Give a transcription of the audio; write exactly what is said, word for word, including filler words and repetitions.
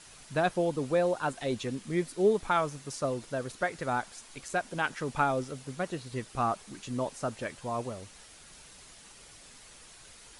Therefore, the will, as agent, moves all the powers of the soul to their respective acts, except the natural powers of the vegetative part, which are not subject to our will.